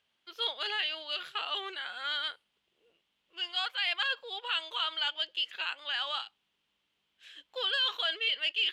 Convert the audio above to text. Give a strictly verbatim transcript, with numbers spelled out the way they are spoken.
สุเวลาอยู่กับเขานะมึงเข้าใจป่ะกูพังความรักมากี่ครั้งแล้วอ่ะกูเลือกคนผิดมากี่